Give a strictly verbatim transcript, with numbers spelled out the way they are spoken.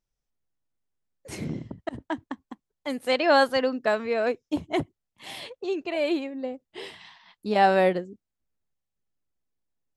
¿En serio va a ser un cambio hoy? Increíble. Y a ver,